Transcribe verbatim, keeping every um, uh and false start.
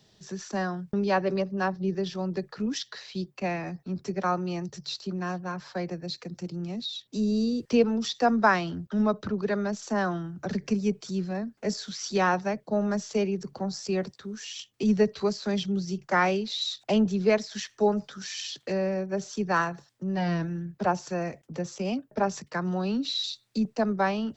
nomeadamente na Avenida João da Cruz, que fica integralmente destinada à Feira das Cantarinhas. E temos também uma programação recreativa associada com uma série de concertos e de atuações musicais em diversos pontos uh, da cidade, na Praça da Sé, Praça Camões e também